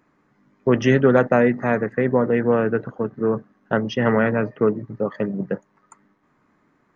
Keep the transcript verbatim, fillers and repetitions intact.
توجیه دولت برای تعرفه بالای واردات خودرو همیشه حمایت از تولید داخل بوده.